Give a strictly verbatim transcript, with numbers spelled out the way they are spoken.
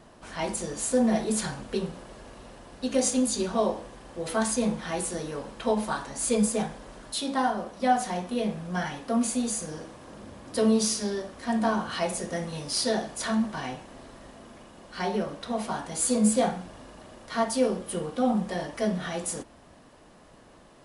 孩子生了一场病，一个星期后，我发现孩子有脱发的现象。去到药材店买东西时，中医师看到孩子的脸色苍白，还有脱发的现象，他就主动地跟孩子